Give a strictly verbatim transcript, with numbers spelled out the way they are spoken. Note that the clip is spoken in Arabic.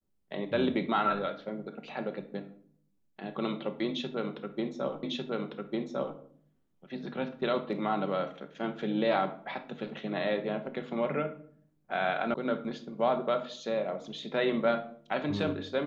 يعني ده اللي بيجمعنا دلوقتي، فاهم؟ الذكريات الحلوه كانت بينا. يعني كنا متربيين شبه متربيين سوا، شبه متربيين سوا. وفي ذكريات كتير قوي بتجمعنا بقى، ف- فاهم؟ في اللعب، حتى في الخناقات. يعني فاكر في مره، آه، انا كنا بنشتم بعض بقى في الشارع، بس مش شتايم بقى. عارف انت شتايم مم. الشتايم